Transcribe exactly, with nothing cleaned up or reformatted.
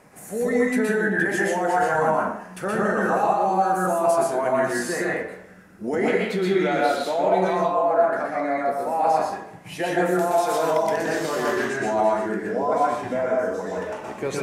Before you turn your dishwasher on, turn your hot water faucet on your sink. Wait till you have scalding hot water coming out the faucet. Shut your faucet off, then start your dishwasher. It washes better for you. Because